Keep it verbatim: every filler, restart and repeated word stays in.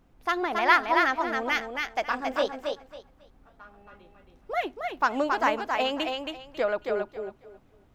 สร้างใหม่ไหมล่ะห้องน้ำฝั่งนู้นน่ะแต่ตังค์สิไม่ไม่ฝั่งมึงก็จ่ายเองดิเกี่ยวแล้วเกี่ยวแล้วกู